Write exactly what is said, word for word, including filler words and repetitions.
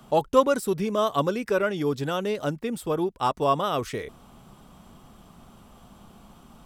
October સુધીમાં અમલીકરણ યોજનાને અંતિમ સ્વરૂપ આપવામાં આવશે.